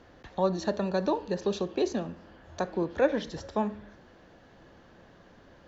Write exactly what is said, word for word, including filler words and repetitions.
А вот в десятом году я слушал песню такую про Рождество.